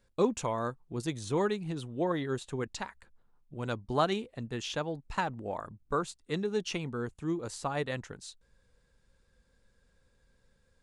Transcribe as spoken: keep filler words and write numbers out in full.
Otar was exhorting his warriors to attack when a bloody and disheveled Padwar burst into the chamber through a side entrance.